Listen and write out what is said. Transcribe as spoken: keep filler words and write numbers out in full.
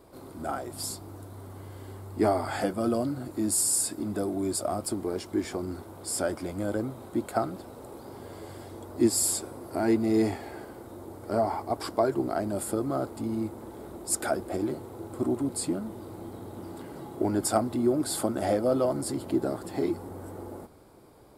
Knives. Ja, Havalon ist in der U S A zum Beispiel schon seit längerem bekannt. Ist eine ja, Abspaltung einer Firma, die Skalpelle produzieren. Und jetzt haben die Jungs von Havalon sich gedacht, hey,